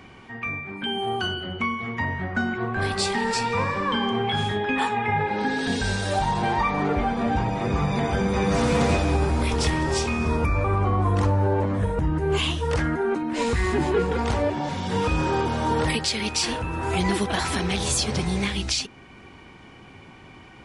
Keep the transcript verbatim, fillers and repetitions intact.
Ricci Ricci, le nouveau parfum malicieux de Nina Ricci.